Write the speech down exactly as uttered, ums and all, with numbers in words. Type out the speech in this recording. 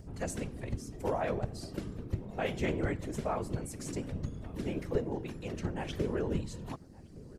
Testing phase for iOS. By January two thousand sixteen, Link Lim will be internationally released.